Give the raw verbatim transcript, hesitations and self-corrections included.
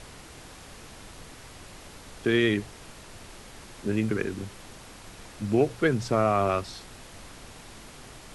Sí, es increíble. ¿Vos pensás